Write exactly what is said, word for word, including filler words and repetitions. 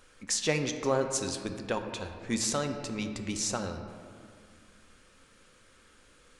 Exchanged glances with the doctor, who signed to me to be silent.